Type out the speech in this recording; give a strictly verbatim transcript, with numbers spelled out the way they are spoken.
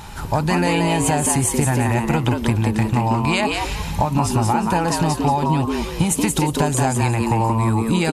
Odeljenje za asistirane reproduktivne tehnologije, odnosno vantelesnu oplodnju Instituta za ginekologiju i